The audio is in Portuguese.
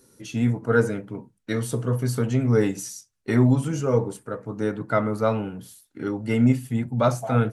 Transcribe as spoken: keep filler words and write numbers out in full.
Positivo, por exemplo, eu sou professor de inglês. Eu uso jogos para poder educar meus alunos. Eu gamifico bastante.